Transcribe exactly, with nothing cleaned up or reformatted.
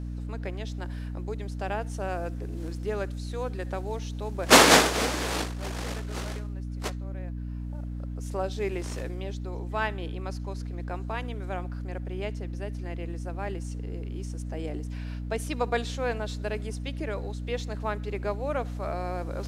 Мы, конечно, будем стараться сделать все для того, чтобы договоренности, которые сложились между вами и московскими компаниями в рамках мероприятия, обязательно реализовались и состоялись. Спасибо большое, наши дорогие спикеры. Успешных вам переговоров.